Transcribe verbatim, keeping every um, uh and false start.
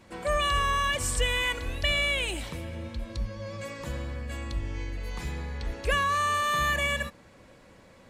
Christ in me. God in